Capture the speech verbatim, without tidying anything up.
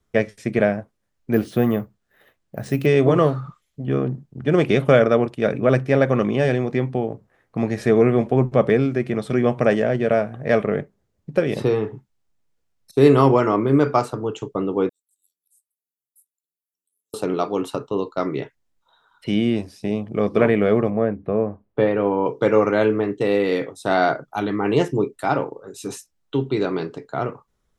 que sí que era del sueño. Así que Uf, bueno, yo, yo no me quejo, la verdad, porque igual activan la economía y al mismo tiempo como que se vuelve un poco el papel de que nosotros íbamos para allá y ahora es al revés. Está sí, bien. sí, no, bueno, a mí me pasa mucho cuando voy en la bolsa, todo cambia, Sí, sí, los dólares y ¿no? los euros mueven todo. Pero, pero realmente, o sea, Alemania es muy caro, es estúpidamente caro.